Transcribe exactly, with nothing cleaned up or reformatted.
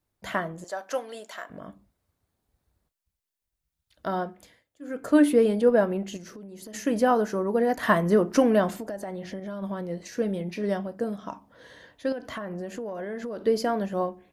毯子叫重力毯吗？呃，就是科学研究表明指出，你在睡觉的时候，如果这个毯子有重量覆盖在你身上的话，你的睡眠质量会更好。这个毯子是我认识我对象的时候，